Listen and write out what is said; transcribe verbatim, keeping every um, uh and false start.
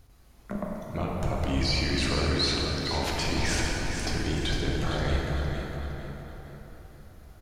Mud puppies use rows of teeth to eat their prey.